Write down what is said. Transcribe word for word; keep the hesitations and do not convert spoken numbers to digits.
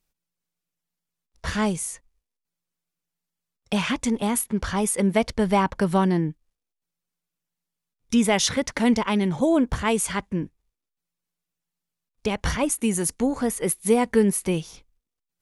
Preis. Er hat den ersten Preis im Wettbewerb gewonnen. Dieser Schritt könnte einen hohen Preis hatten. Der Preis dieses Buches ist sehr günstig.